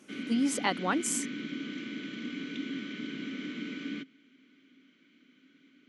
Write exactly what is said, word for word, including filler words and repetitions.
please at once.